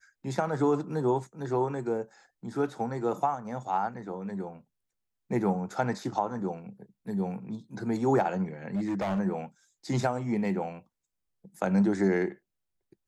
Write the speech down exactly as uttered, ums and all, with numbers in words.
你像那时候那时候那时候那个，你说从那个《花样年华》那时候那种那种穿着旗袍那种那种特别优雅的女人，一直到那种金镶玉那种，反正就是